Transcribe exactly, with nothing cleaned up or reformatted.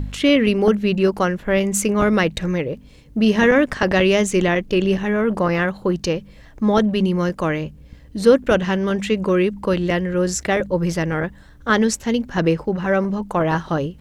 প্ৰধানমন্ত্ৰীয়ে remote video কনফাৰেন্সিঙৰ মাধ্যমেৰে বিহাৰৰ খাগাৰিয়া জিলাৰ তেলিহাৰৰ গঁঞাৰ সৈতে মত বিনিময় কৰে, য'ত প্ৰধানমন্ত্ৰী গৰীব কল্যাণ ৰোজগাৰ অভিযানৰ আনুষ্ঠানিকভাৱে শুভাৰম্ভ কৰা হয়।